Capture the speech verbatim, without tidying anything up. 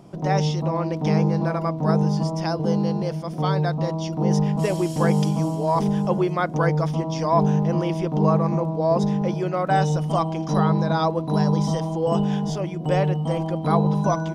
Put that shit on the gang and none of my brothers is telling. And if I find out that you is, then we breaking you off, or we might break off your jaw and leave your blood on the walls. And you know that's a fucking crime that I would gladly sit for. So you better think about what the fuck you